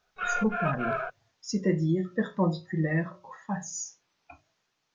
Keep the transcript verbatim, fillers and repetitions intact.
frontale, c'est-à-dire perpendiculaire aux faces.